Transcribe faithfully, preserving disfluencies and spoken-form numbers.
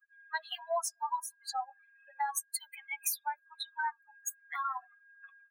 When he was in the hospital, the nurse took an X-ray photograph of his arm.